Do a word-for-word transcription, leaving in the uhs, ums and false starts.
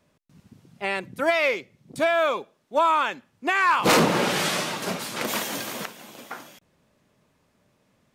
And three, two, one, now!